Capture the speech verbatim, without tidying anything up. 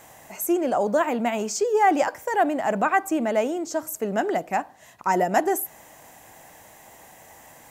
تحسين الأوضاع المعيشية لأكثر من أربعة ملايين شخص في المملكة على مدى